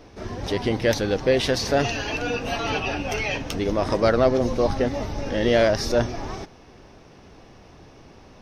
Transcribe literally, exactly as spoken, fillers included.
Check-in کسی در پیش هسته دیگه ما خبر نبودم تو وقتی یعنی هسته